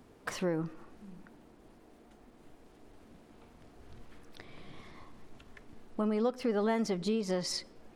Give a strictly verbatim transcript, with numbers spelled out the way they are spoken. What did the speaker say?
through. When we look through the lens of Jesus,